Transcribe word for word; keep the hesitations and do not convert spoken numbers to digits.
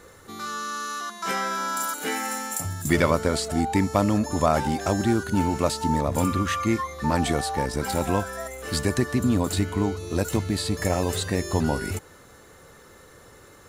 Vydavatelství Tympanum uvádí audioknihu Vlastimila Vondrušky Manželské zrcadlo z detektivního cyklu Letopisy Královské komory.